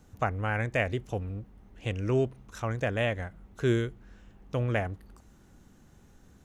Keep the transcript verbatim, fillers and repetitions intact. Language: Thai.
ฝันมาตั้งแต่ที่ผมเห็นรูปเขาตั้งแต่แรกอะคือตรงแหลม